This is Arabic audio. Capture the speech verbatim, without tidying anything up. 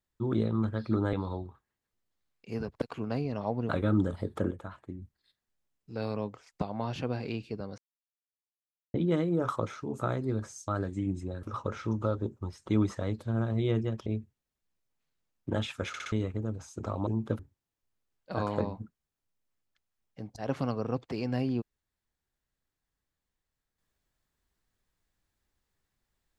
دوق يا اما تاكله ناي ما هو. ايه ده، بتاكله ني؟ انا عمري لا، ما. جامدة الحتة اللي تحت دي. لا يا راجل، طعمها شبه ايه كده مثلا؟ هي هي خرشوف عادي، بس على لذيذ يعني. الخرشوف بقى بيبقى مستوي ساعتها، لا هي دي هتلاقيه ناشفة شوية كده، بس طعمها انت اه. هتحبه. انت عارف انا جربت ايه ني؟